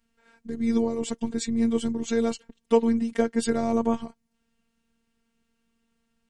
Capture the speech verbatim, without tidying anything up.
Debido a los acontecimientos en Bruselas, todo indica que será a la baja.